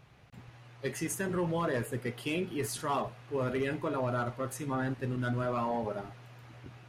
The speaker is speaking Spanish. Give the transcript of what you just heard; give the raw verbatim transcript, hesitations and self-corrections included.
Existen rumores de que King y Straub podrían colaborar próximamente en una nueva obra.